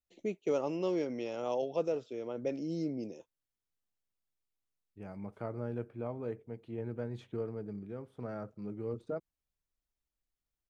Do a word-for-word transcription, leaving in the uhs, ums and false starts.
ekmek ki ben anlamıyorum ya. O kadar söylüyorum. Hani ben iyiyim yine. Ya makarnayla pilavla ekmek yiyeni ben hiç görmedim biliyor musun hayatımda. Görsem